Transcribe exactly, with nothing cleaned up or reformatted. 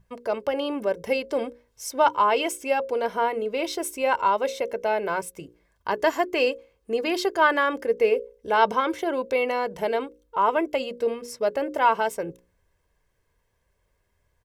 कम्पनीं वर्धयितुं स्व आयस्य पुनः निवेशस्य आवश्यकता नास्ति, अतः ते निवेशकानां कृते लाभांशरूपेण धनम् आवंटयितुं स्वतन्त्राः सन्ति।